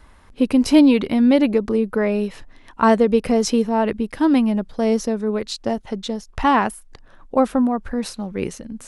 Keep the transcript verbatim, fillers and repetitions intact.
He continued immitigably grave, either because he thought it becoming in a place over which death had just passed, or for more personal reasons.